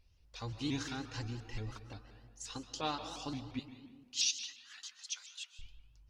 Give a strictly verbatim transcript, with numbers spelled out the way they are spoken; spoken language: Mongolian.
Тавдийнхаа тагийг тавихдаа сандлаа хол би гიშг халдаж ойж.